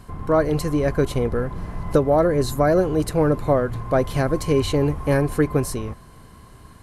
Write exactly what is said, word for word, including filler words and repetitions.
brought into the echo chamber, the water is violently torn apart by cavitation and frequency.